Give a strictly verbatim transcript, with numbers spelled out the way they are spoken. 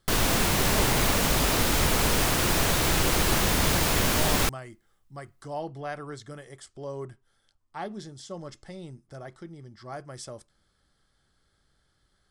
My, my gallbladder is going to explode. I was in so much pain that I couldn't even drive myself.